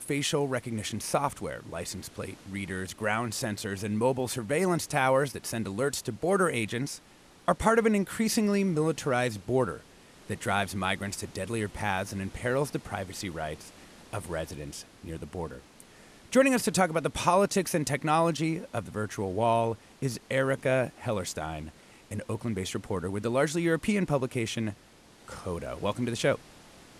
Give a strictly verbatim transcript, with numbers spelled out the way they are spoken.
facial recognition software, license plate readers, ground sensors, and mobile surveillance towers that send alerts to border agents are part of an increasingly militarized border that drives migrants to deadlier paths and imperils the privacy rights of residents near the border. Joining us to talk about the politics and technology of the virtual wall is Erica Hellerstein, an Oakland-based reporter with the largely European publication Coda. Welcome to the show.